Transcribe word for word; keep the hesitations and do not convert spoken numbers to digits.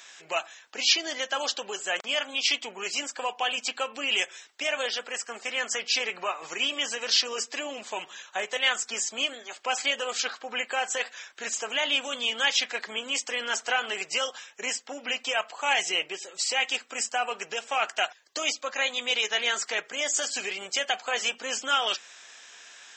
Ибо причины для того, чтобы занервничать, у грузинского политика были. Первая же пресс-конференция Черегба в Риме завершилась триумфом, а итальянские СМИ в последовавших публикациях представляли его не иначе, как министра иностранных дел Республики Абхазия, без всяких приставок де-факто. То есть, по крайней мере, итальянская пресса суверенитет Абхазии признала.